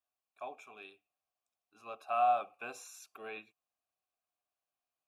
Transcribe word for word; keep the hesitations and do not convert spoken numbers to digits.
Culturally, Zlatar Beskid